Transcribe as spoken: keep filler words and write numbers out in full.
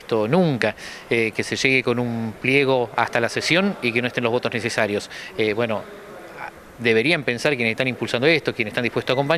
Nunca eh, que se llegue con un pliego hasta la sesión y que no estén los votos necesarios. Eh, bueno, deberían pensar quienes están impulsando esto, quienes están dispuestos a acompañar.